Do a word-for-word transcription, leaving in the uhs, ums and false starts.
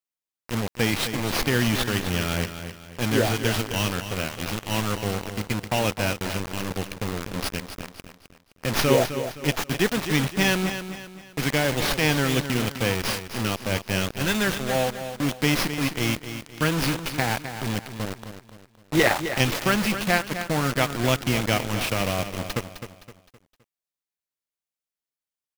in the face, he will stare you straight in the eye, and there's, yeah, a, there's yeah, an yeah. honor to that. He's an honorable, you can call it that, there's an honorable killer instinct. And so, yeah, yeah. it's the difference between him is a guy who will stand there and look you in the face and not back down. And then there's Walt, who's basically a frenzied cat in the corner. Yeah, yeah. And frenzied cat in the corner got lucky and got one shot off and took